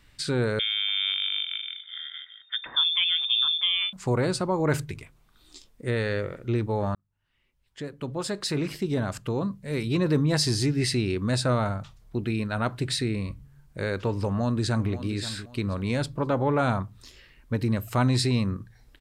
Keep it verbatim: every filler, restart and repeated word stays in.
φορές απαγορεύτηκε. Ε, λοιπόν, το πώς εξελίχθηκε αυτό, ε, γίνεται μια συζήτηση μέσα από την ανάπτυξη ε, των δομών της αγγλικής κοινωνίας. Πρώτα απ' όλα με την εμφάνιση